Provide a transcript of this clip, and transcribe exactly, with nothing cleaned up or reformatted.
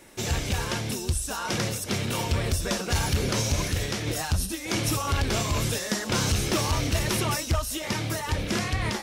Y acá tú sabes que no es verdad lo que le has dicho a los demás. ¿Dónde soy yo siempre?